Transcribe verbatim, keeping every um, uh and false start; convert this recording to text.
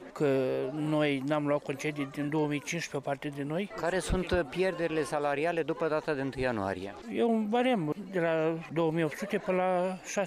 că noi n-am luat concedii din două mii cincisprezece parte de noi. Care sunt pierderile salariale după data de întâi ianuarie? E un barem de la două mii opt sute până la șase